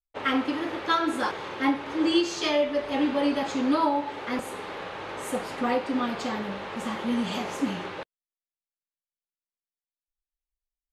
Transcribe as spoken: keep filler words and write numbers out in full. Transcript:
and give it a thumbs up, and please share it with everybody that you know, and subscribe to my channel because that really helps me.